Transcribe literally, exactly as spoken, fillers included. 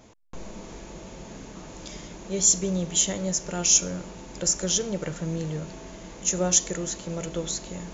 Я себе не обещания спрашиваю расскажи мне про фамилию чувашки русские мордовские